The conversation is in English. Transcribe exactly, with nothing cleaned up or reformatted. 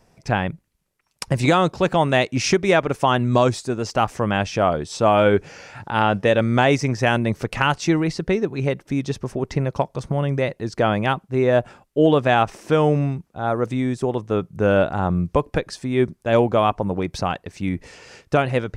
time. If you go and click on that, you should be able to find most of the stuff from our show. So uh, that amazing sounding focaccia recipe that we had for you just before ten o'clock this morning, that is going up there. All of our film uh, reviews, all of the, the um, book picks for you, they all go up on the website if you don't have a